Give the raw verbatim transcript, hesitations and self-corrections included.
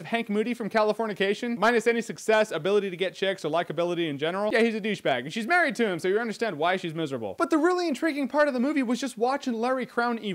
Hank Moody from Californication, minus any success, ability to get chicks, or likability in general, yeah, he's a douchebag. And she's married to him, so you understand why she's miserable. But the really intriguing part of the movie was just watching Larry Crowne evolve.